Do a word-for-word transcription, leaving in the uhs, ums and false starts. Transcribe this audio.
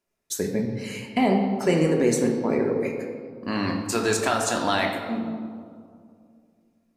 sleeping, and cleaning the basement while you're awake. Mm, so there's constant, like,